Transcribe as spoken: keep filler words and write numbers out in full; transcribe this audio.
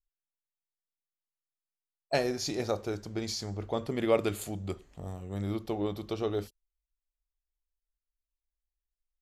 Eh sì, esatto, hai detto benissimo per quanto mi riguarda il food. Ah, quindi tutto, tutto ciò che